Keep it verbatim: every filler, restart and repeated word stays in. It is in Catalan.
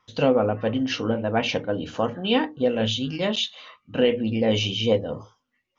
Es troba a la península de Baixa Califòrnia i a les illes Revillagigedo.